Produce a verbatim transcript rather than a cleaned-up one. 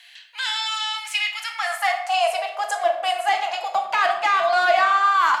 มึงชีวิตกูจะเหมือนเศรษฐีชีวิตกูจะเหมือนปรินเซสอย่างที่กูต้องการทุกอย่างเลยอ่ะ